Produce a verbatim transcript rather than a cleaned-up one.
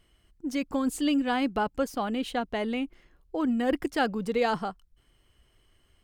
जे counselling राहें बापस औने शा पैह्लें ओह् नरक चा गुजरेआ हा।